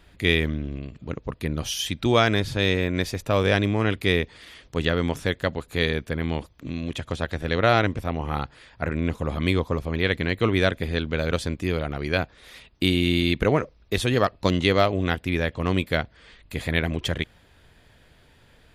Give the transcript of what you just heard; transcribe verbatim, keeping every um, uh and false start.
que bueno, porque nos sitúa en ese en ese estado de ánimo en el que pues ya vemos cerca pues que tenemos muchas cosas que celebrar, empezamos a, a reunirnos con los amigos, con los familiares, que no hay que olvidar que es el verdadero sentido de la Navidad. Y pero bueno, eso lleva conlleva una actividad económica que genera mucha riqueza.